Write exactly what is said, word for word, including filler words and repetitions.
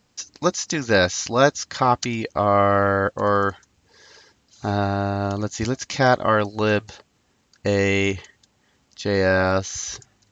let's do this. Let's copy our, or uh, let's see, let's cat our lib a J S